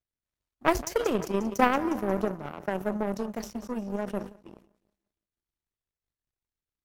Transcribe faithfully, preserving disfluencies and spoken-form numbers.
Mae'r teledu'n dal i fod yma fel fy mod i'n gallu gwylio'r rygbi.